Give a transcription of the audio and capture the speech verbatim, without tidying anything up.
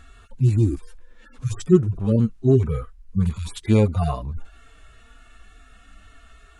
The youth, who stood with one order, made a austere garb.